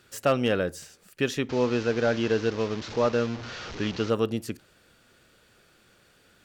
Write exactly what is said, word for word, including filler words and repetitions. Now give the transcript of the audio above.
Stal Mielec. W pierwszej połowie zagrali rezerwowym składem. Byli to zawodnicy,